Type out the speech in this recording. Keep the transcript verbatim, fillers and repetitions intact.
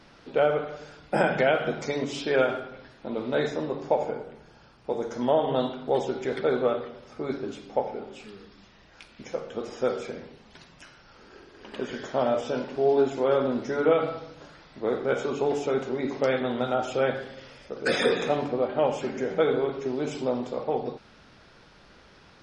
David, Gad the king's seer, and of Nathan the prophet, for the commandment was of Jehovah through his prophets. Chapter thirty. Hezekiah sent to all Israel and Judah, wrote letters also to Ephraim and Manasseh, that they should come to the house of Jehovah at Jerusalem to hold the